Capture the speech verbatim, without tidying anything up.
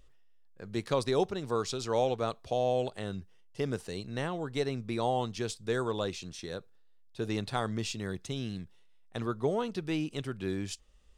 because the opening verses are all about Paul and Timothy. Now we're getting beyond just their relationship to the entire missionary team, and we're going to be introduced